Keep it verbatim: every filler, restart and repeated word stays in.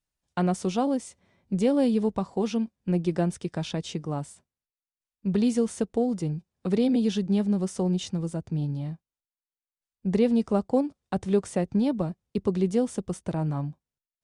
Она сужалась, делая его похожим на гигантский кошачий глаз. Близился полдень, время ежедневного солнечного затмения. Древний Клакон отвлекся от неба и погляделся по сторонам.